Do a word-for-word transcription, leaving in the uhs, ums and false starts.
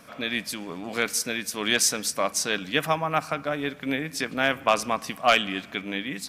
Ներից ու ուղերձներից, որ ես եմ ստացել եւ համանախագահ երկրներից եւ նաեւ բազմաթիվ այլ երկրներից,